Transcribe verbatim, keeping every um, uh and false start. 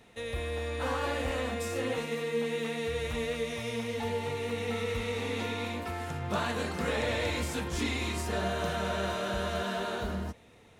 I am saved by the grace of Jesus.